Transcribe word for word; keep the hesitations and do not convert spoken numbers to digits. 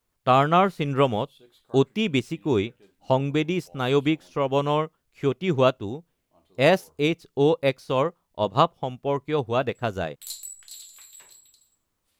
Turner চিণ্ড্ৰমত অতি বেছিকৈ সংবেদী স্নায়ৱিক শ্ৰৱণৰ ক্ষতি হোৱাটো এছ এইচ অ’ এক্সৰ অভাৱ সম্পৰ্কীয় হোৱা দেখা যায়।